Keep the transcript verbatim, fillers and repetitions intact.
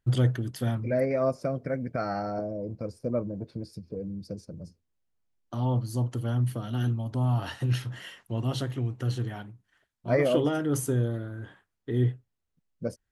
تراك بتفهم. تلاقي اه الساوند تراك بتاع انترستيلر موجود في نص الف- المسلسل مثلا. اه بالظبط فاهم، فلا الموضوع الموضوع شكله منتشر يعني. ما اعرفش ايوه اه والله بس يعني، بس آه، ايه. بس